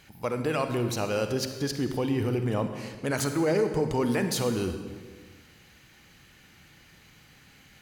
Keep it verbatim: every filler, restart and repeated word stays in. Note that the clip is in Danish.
Hvordan den oplevelse har været, det, det skal vi prøve lige at høre lidt mere om. Men altså, du er jo på, på landsholdet.